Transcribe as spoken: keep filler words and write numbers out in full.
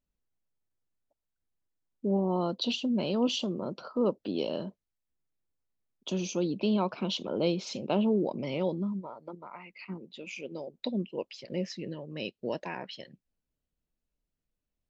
我就是没有什么特别，就是说一定要看什么类型，但是我没有那么那么爱看，就是那种动作片，类似于那种美国大片。